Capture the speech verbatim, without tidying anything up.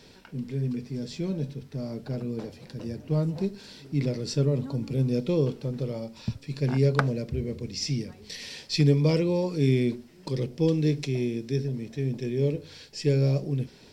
en plena investigación, esto está a cargo de la Fiscalía actuante y la Reserva nos comprende a todos, tanto la Fiscalía como la propia Policía. Sin embargo, eh, corresponde que desde el Ministerio del Interior se haga un